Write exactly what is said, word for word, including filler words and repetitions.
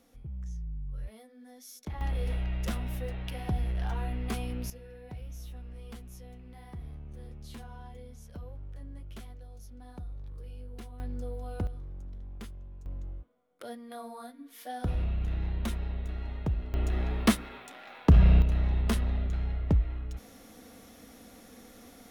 We're in the static, don't forget our names erased from the internet. The chart is open, the candles melt. We warned the world, but no one felt.